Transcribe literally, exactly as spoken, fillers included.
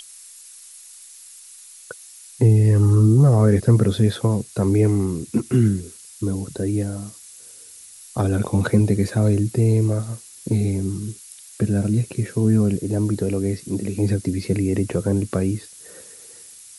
Eh, no, a ver, está en proceso. También me gustaría hablar con gente que sabe el tema. em, pero la realidad es que yo veo el, el ámbito de lo que es inteligencia artificial y derecho acá en el país.